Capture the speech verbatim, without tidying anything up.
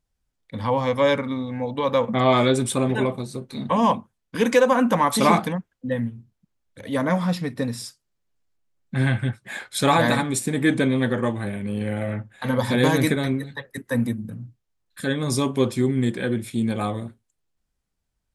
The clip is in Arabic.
الهواء هيغير الموضوع دوت. اه لازم صالة مغلقة بالظبط يعني. اه، غير كده بقى انت ما فيش بصراحة. اهتمام اعلامي. يعني اوحش من التنس. بصراحة انت يعني حمستني جدا ان انا اجربها يعني آه، انا بحبها خلينا جدا كده ن- جدا جدا جدا. خلينا نظبط يوم نتقابل فيه نلعبها.